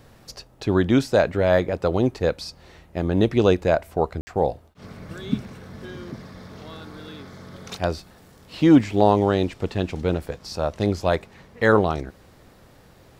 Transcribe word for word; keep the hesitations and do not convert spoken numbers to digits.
to reduce that drag at the wingtips and manipulate that for control. Three, two, one, release. Has huge long-range potential benefits, uh, things like airliner.